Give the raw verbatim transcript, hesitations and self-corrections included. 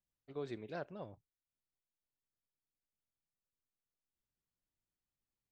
Algo similar, ¿no?